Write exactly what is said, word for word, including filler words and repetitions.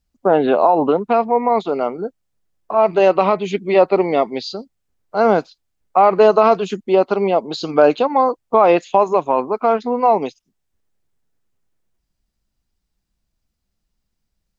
Bence aldığın performans önemli. Arda'ya daha düşük bir yatırım yapmışsın. Evet. Arda'ya daha düşük bir yatırım yapmışsın belki ama gayet fazla fazla karşılığını almışsın.